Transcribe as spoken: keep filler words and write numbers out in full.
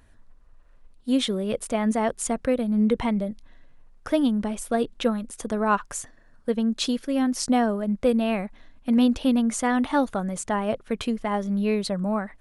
Usually it stands out separate and independent, clinging by slight joints to the rocks, living chiefly on snow and thin air, and maintaining sound health on this diet for two thousand years or more.